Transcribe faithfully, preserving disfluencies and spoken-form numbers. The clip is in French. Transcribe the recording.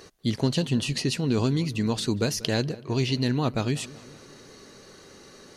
Il contient une succession de remixes du morceau Baskade, originellement apparu sur